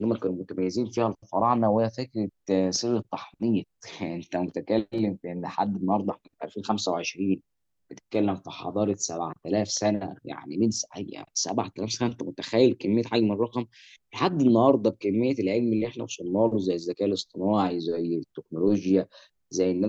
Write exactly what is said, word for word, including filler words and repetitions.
اللي هم كانوا متميزين فيها الفراعنه، وهي فكره آه، سر التحنيط. انت متكلم في ان لحد النهارده احنا في ألفين وخمسة وعشرين بتتكلم في حضاره سبعة آلاف سنه، يعني من س- يعني سبعة آلاف سنه، انت متخيل كميه حجم الرقم لحد النهارده بكميه العلم اللي احنا وصلنا له، زي الذكاء الاصطناعي، زي التكنولوجيا، زي ان